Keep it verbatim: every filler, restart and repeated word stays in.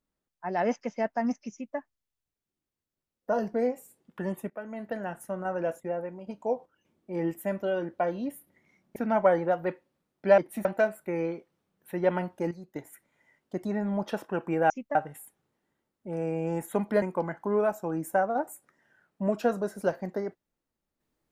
a la vez que sea tan exquisita. Tal vez, principalmente en la zona de la Ciudad de México, el centro del país, es una variedad de plantas que se llaman quelites, que tienen muchas propiedades. Eh, son plantas que pueden comer crudas o guisadas. Muchas veces la gente